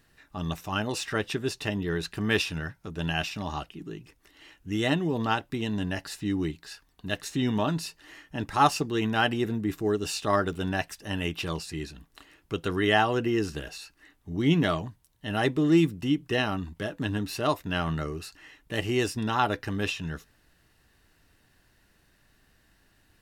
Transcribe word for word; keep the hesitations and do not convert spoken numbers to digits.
on the final stretch of his tenure as commissioner of the National Hockey League. The end will not be in the next few weeks, next few months, and possibly not even before the start of the next N H L season. But the reality is this. We know, and I believe deep down Bettman himself now knows, that he is not a commissioner.